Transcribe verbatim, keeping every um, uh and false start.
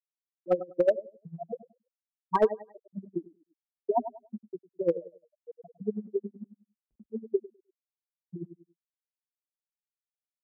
was there, I